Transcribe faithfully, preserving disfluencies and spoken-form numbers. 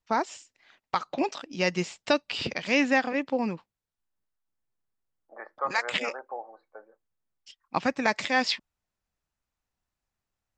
face. Par contre, il y a des stocks réservés pour nous. Des stocks La cré... réservés pour vous, c'est-à-dire. En fait, la création